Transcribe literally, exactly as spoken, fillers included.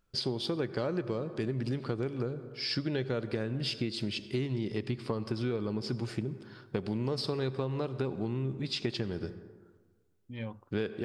olsa da galiba benim bildiğim kadarıyla şu güne kadar gelmiş geçmiş en iyi epik fantezi uyarlaması bu film. Ve bundan sonra yapılanlar da onu hiç geçemedi. Yok. Ve